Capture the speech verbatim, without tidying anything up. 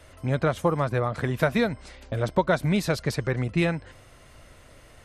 ni otras formas de evangelización. En las pocas misas que se permitían,